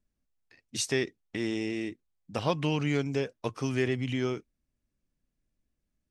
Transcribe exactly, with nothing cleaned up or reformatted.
İşte eee, daha doğru yönde akıl verebiliyor.